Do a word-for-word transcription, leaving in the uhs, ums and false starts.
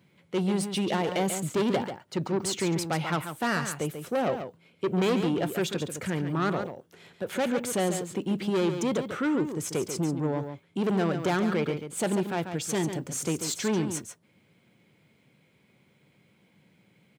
They use G I S data to group streams by how fast they flow. It may be a first-of-its-kind model, but Frederick says the E P A did approve the state's new rule, even though it downgraded seventy-five percent of the state's streams.